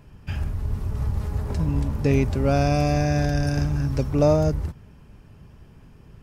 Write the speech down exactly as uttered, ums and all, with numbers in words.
Then they drain the blood